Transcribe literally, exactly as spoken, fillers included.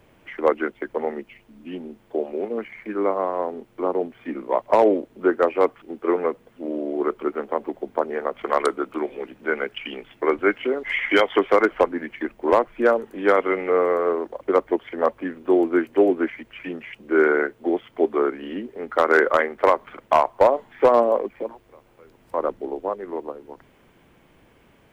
și la agenții economici din comună și la, la Romsilva. Au degajat împreună cu reprezentantul Companiei Naționale de Drumuri D N cincisprezece și astfel s-a restabilit circulația, iar în uh, aproximativ douăzeci douăzeci și cinci de gospodării în care a intrat apa, s-a, s-a lucrat la evacuarea bolovanilor, la evacuarea